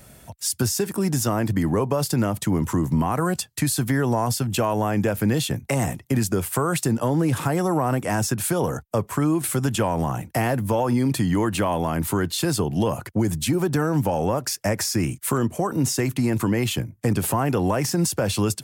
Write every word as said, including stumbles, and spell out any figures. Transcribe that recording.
Specifically designed to be robust enough to improve moderate to severe loss of jawline definition. And it is the first and only hyaluronic acid filler approved for the jawline. Add volume to your jawline for a chiseled look with Juvederm Volux X C. For important safety information and to find a licensed specialist,